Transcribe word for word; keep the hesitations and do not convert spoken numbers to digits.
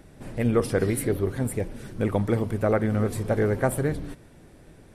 en los servicios de urgencia del Complejo Hospitalario Universitario de Cáceres.